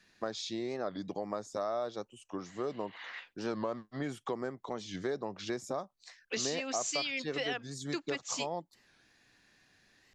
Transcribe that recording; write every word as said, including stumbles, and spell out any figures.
machine, à l'hydromassage, à tout ce que je veux. Donc, je m'amuse quand même quand j'y vais. Donc, j'ai ça. J'ai Mais à aussi une, partir pe- de un tout petit. dix-huit heures trente,